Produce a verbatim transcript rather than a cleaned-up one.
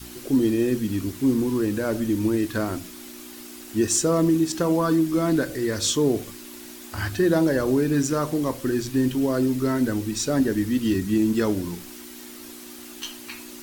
kkumi n'ebiri lukumi mu lwenda abiri mu etaano ye Ssaabaminisita wa Uganda eyasooka ate era nga yaweerezaako nga Pulezidenti wa Uganda mu bisanja bibiri eby'enjawulo.